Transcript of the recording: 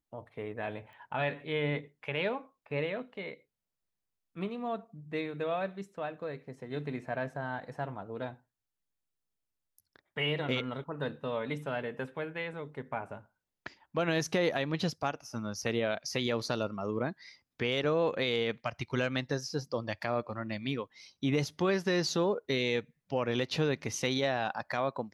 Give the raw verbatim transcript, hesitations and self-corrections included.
Ok, dale. A ver, eh, creo, creo que mínimo de- debo haber visto algo de que Sello utilizara esa, esa armadura, pero no, Eh, no recuerdo del todo. Listo, dale. Después de eso, ¿qué pasa? Bueno, es que hay, hay muchas partes en donde Seiya, Seiya usa la armadura, pero eh, particularmente eso es donde acaba con un enemigo. Y después de eso, eh, por el hecho de que Seiya acaba con